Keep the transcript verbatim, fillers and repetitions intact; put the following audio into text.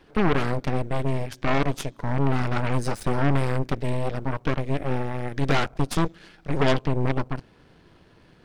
oppure anche nei beni storici con la realizzazione anche dei laboratori eh, didattici rivolti in modo particolare